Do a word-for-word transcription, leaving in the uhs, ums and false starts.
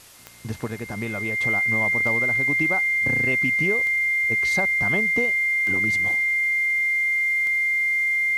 después de que también lo había hecho la nueva portavoz de la Ejecutiva, repitió exactamente lo mismo.